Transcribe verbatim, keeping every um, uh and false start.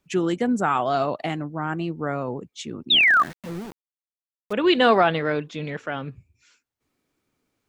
Julie Gonzalo, and Ronnie Rowe Junior What do we know Ronnie Rowe Junior from?